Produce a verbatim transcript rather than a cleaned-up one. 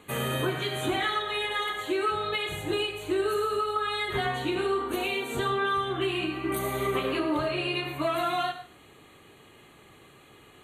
Would you tell me that you miss me too, and that you've been so lonely, and you waited for